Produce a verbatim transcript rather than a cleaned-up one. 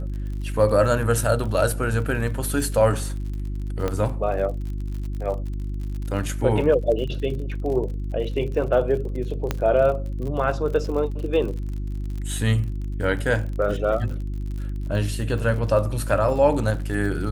Tipo, agora no aniversário do Blas, por exemplo, ele nem postou stories. Pegou a visão? Bah, real. Real. Então, tipo... Porque, meu, a gente tem que, tipo... A gente tem que tentar ver isso com os caras no máximo até semana que vem, né? Sim, pior que é. Pra já... A gente tem que entrar em contato com os caras logo, né? Porque